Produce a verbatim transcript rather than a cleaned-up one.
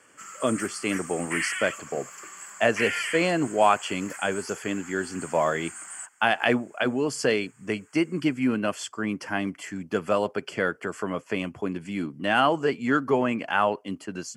understandable and respectable. As a fan watching, I was a fan of yours and Davari. I, I I will say they didn't give you enough screen time to develop a character from a fan point of view. Now that you're going out into this